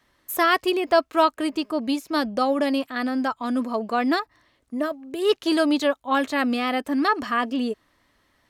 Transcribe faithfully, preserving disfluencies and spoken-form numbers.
साथीले त प्रकृतिको बिचमा दौडने आनन्द अनुभव गर्न नब्बे किलोमिटर अल्ट्रा म्याराथनमा भाग लिए।